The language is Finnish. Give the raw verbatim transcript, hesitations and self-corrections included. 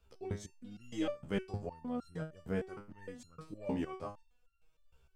olisi liian vetovoimaisia ja vetäisivät huomiota